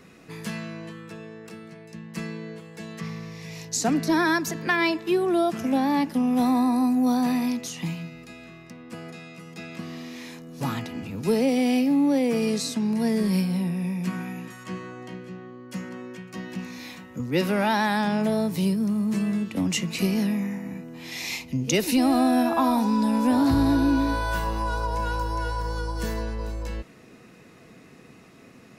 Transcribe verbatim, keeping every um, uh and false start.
Sometimes at night you look like a long white train, winding your way away somewhere. River, I love you, don't you care? And if you're on the run,